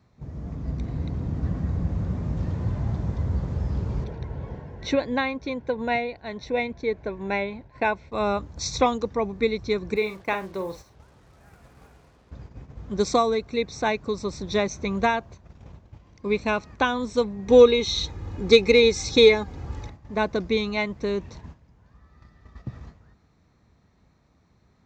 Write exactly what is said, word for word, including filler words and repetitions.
nineteenth of May and twentieth of May have a stronger probability of green candles. The solar eclipse cycles are suggesting that. We have tons of bullish degrees here that are being entered.